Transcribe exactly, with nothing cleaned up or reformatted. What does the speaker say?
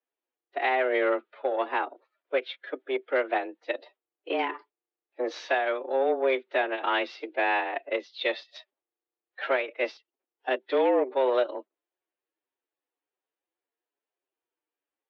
the area of poor health, which could be prevented. Yeah. And so all we've done at Icy Bear is just create this adorable little